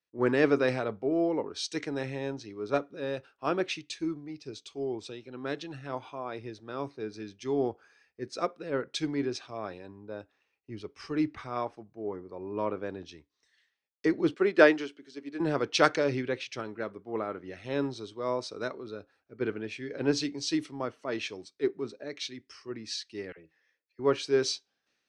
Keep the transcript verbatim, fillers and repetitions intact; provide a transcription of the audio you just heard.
Whenever they had a ball or a stick in their hands, he was up there. I'm actually two meters tall, so you can imagine how high his mouth is, his jaw. It's up there at two meters high, and uh, he was a pretty powerful boy with a lot of energy. It was pretty dangerous because if you didn't have a chucker, he would actually try and grab the ball out of your hands as well. So that was a, a bit of an issue. And as you can see from my facials, it was actually pretty scary. If you watch this,